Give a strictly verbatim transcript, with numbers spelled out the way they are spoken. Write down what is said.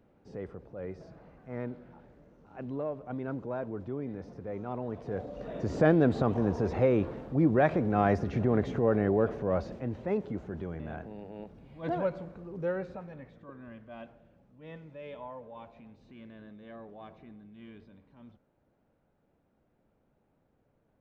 safer place. And I'd love, I mean, I'm glad we're doing this today, not only to, to send them something that says, hey, we recognize that you're doing extraordinary work for us, and thank you for doing that. Mm-hmm. What's, what's, there is something extraordinary about when they are watching C N N and they are watching the news and it comes